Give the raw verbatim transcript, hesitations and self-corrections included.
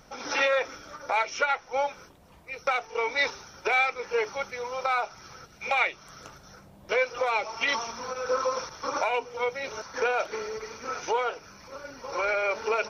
Așa cum mi s-a promis de anul trecut în luna mai. Pentru activ au promis că vor uh, plăti